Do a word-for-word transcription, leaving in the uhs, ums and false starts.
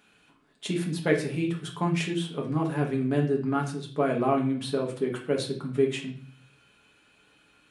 Chief Inspector Heat was conscious of not having mended matters by allowing himself to express a conviction.